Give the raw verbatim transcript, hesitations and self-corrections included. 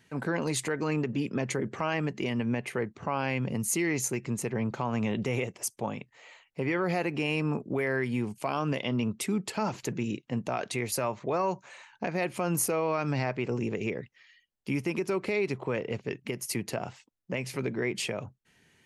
I'm currently struggling to beat Metroid Prime at the end of Metroid Prime and seriously considering calling it a day at this point. Have you ever had a game where you found the ending too tough to beat and thought to yourself, well, I've had fun, so I'm happy to leave it here? Do you think it's okay to quit if it gets too tough? Thanks for the great show.